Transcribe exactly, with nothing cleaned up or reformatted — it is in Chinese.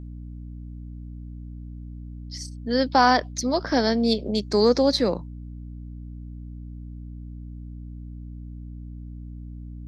十八？怎么可能你？你读了多久？